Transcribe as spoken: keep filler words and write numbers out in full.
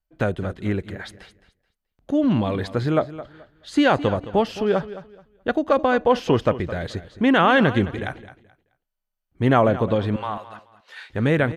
näyttäytyvät ilkeästi. Kummallista, sillä siat ovat possuja, ja kukapa ei possuista pitäisi. Minä ainakin pidän. Minä olen kotoisin maalta, ja meidän